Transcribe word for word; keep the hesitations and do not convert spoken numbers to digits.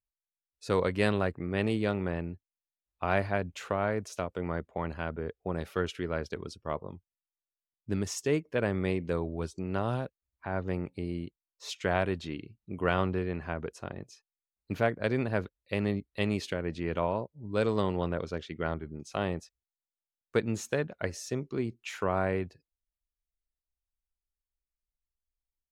So again, like many young men, I had tried stopping my porn habit when I first realized it was a problem. The mistake that I made, though, was not having a strategy grounded in habit science. In fact, I didn't have any any strategy at all, let alone one that was actually grounded in science. But instead, I simply tried